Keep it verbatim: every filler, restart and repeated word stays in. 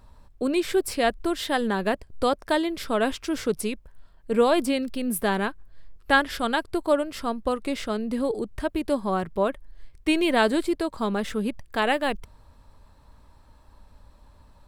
ঊনিশশো ছিয়াত্তর সাল নাগাদ তৎকালীন স্বরাষ্ট্র সচিব রয় জেনকিন্স দ্বারা তাঁর শনাক্তকরণ সম্পর্কে সন্দেহ উত্থাপিত হওয়ার পর, তিনি রাজোচিত ক্ষমা সহিত কারাগার থেকে মুক্তি পান।